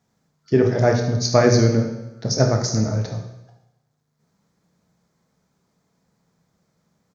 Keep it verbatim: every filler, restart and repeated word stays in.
Jedoch erreichten nur zwei Söhne das Erwachsenenalter.